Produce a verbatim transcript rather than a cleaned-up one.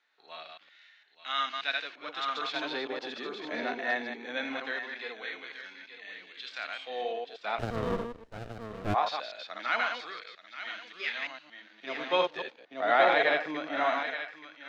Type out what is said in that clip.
love. Um, that, that what this person was able to do, and, and, and then what they're able to get away with, and, and just that whole that whole process. I mean, I went through it. I mean, I went through it. You know, you know, we both did. You know, I, I got to come. You know, I got to come.